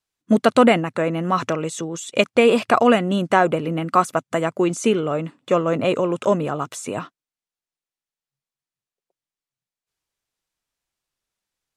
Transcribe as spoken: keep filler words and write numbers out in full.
mutta todennäköinen mahdollisuus, ettei ehkä ole niin täydellinen kasvattaja kuin silloin, jolloin ei ollut omia lapsia.